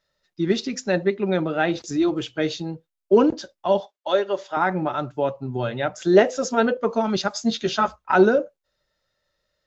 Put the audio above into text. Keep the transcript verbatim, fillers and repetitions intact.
die wichtigsten Entwicklungen im Bereich S E O besprechen und auch eure Fragen beantworten wollen. Ihr habt es letztes Mal mitbekommen, ich habe es nicht geschafft, alle